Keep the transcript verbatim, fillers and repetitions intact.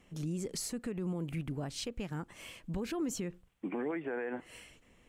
Église, ce que le monde lui doit chez Perrin. Bonjour monsieur. Bonjour Isabelle.